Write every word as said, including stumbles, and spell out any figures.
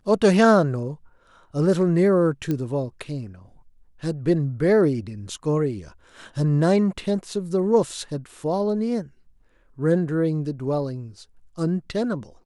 Ottaviano, a little nearer to the volcano, had been buried in scoria, and nine-tenths of the roofs had fallen in, rendering the dwellings untenable.